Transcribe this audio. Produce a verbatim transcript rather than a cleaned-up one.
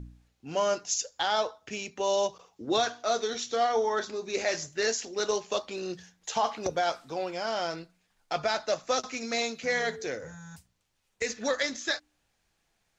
months out, people. What other Star Wars movie has this little fucking talking about going on about the fucking main character? It's we're in se-